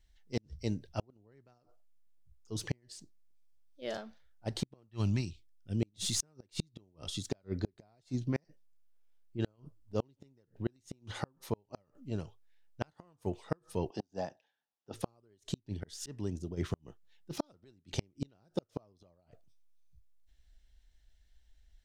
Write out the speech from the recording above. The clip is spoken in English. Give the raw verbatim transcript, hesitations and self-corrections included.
And, and I wouldn't worry about those parents. Yeah. I keep on doing me. I mean, she sounds like she's doing well. She's got her good guy she's met. You know, the only thing that really seems hurtful, or, you know, not harmful, hurtful, is that the father is keeping her siblings away from her. The father really became, you know, I thought the father was all right.